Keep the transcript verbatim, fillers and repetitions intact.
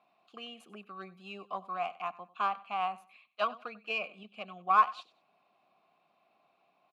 please leave a review over at Apple Podcasts. Don't forget, you can watch